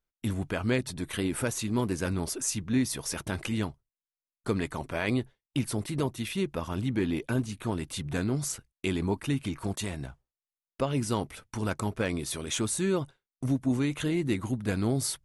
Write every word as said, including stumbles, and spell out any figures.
Ils vous permettent de créer facilement des annonces ciblées sur certains clients. Comme les campagnes, ils sont identifiés par un libellé indiquant les types d'annonces et les mots-clés qu'ils contiennent. Par exemple, pour la campagne sur les chaussures, vous pouvez créer des groupes d'annonces